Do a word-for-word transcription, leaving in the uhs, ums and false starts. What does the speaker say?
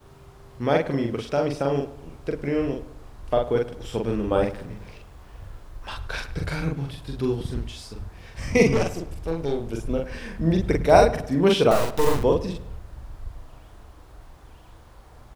Майка ми и баща ми само, те примерно това, което особено майка ми. Ма как така работите до осем часа? И аз се опитвам да обясна. Ми така, като имаш работа, работиш